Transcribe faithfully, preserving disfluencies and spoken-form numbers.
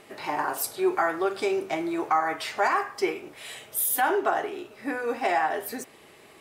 the past. You are looking and you are attracting somebody who has, who's